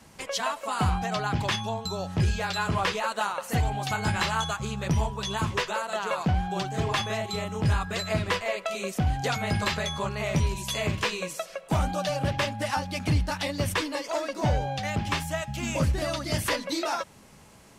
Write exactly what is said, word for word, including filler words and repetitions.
Chafa, pero la compongo y agarro aviada. Sé cómo está la agarrada y me pongo en la jugada. Yo volteo a ver y en una B M X ya me topé con X X. Cuando de repente alguien grita en la esquina y oigo X X, volteo y es el diva.